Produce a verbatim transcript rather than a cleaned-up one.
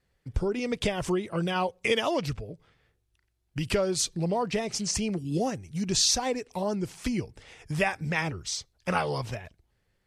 Purdy and McCaffrey are now ineligible because Lamar Jackson's team won. You decided on the field. That matters, and I love that.